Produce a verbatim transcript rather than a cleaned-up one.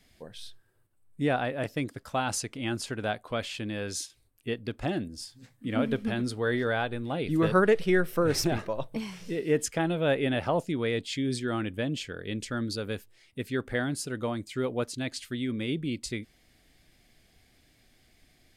course? Yeah, I, I think the classic answer to that question is it depends. You know, it depends where you're at in life. You it, heard it here first, people. it, it's kind of a, in a healthy way, a choose your own adventure in terms of if, if your parents that are going through it, what's next for you may be to